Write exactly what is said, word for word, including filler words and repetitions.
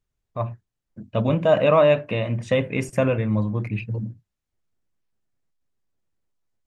صح. طب وانت ايه رأيك، انت شايف ايه السالري المظبوط للشغل؟